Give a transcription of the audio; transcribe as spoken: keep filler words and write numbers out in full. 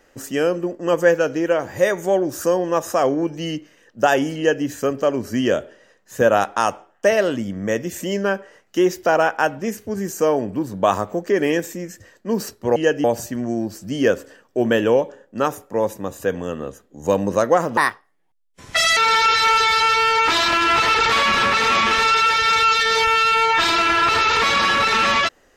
anunciando uma verdadeira revolução na saúde da ilha de Santa Luzia. Será a telemedicina que estará à disposição dos barracoqueirenses nos próximos dias, ou melhor, nas próximas semanas. Vamos aguardar.